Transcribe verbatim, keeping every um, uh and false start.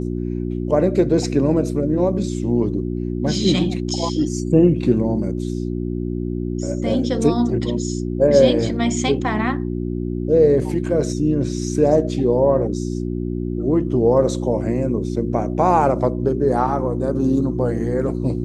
quarenta e dois quilômetros para mim é um absurdo. Mas tem gente que corre Gente, cem quilômetros. cem cem quilômetros. quilômetros. Gente, É, mas sem parar? é, fica assim, sete horas, oito horas correndo, sem pa- para para beber água, deve ir no banheiro.